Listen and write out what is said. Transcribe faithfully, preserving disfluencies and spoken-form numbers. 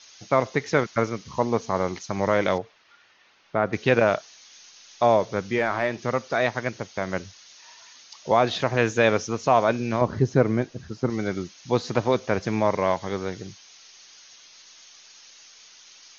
تعرف تكسب انت لازم تخلص على الساموراي الاول. بعد كده اه ببيع هينتربت اي حاجه انت بتعملها. وقعد يشرح لي ازاي، بس ده صعب. قال لي ان هو خسر من خسر من البوس ده فوق ال ثلاثين مره او حاجه زي كده.